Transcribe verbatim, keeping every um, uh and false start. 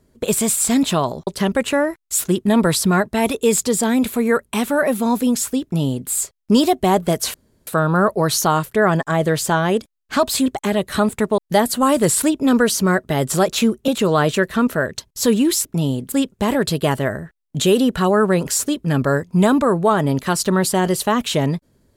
is essential. Temperature? Sleep Number Smart Bed is designed for your ever-evolving sleep needs. Need a bed that's firmer or softer on either side? Helps you at a comfortable... That's why the Sleep Number Smart Beds let you individualize your comfort, so you need sleep better together. J D Power ranks Sleep Number number one in customer satisfaction